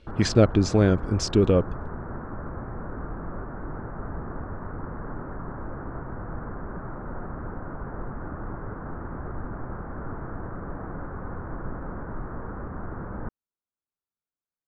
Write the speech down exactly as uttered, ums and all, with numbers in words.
He snapped his lamp and stood up.